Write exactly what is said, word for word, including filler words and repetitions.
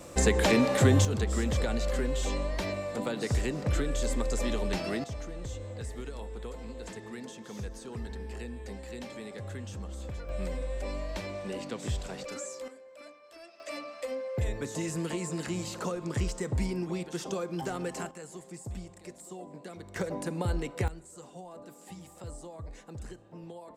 Ist der Grinch cringe und der Grinch gar nicht cringe? Und weil der Grinch cringe ist, macht das wiederum den Grinch cringe. Das würde auch bedeuten, dass der Grinch in Kombination mit dem Grin den Grin weniger cringe macht. Hm. Nee, ich glaube, ich streich das. Mit diesem riesen Riechkolben riecht der Bienenweed bestäuben. Damit hat er so viel Speed gezogen. Damit könnte man eine ganze Horde Vieh versorgen. Am dritten Morgen